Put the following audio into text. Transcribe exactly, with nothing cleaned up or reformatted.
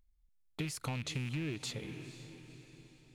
discontinuity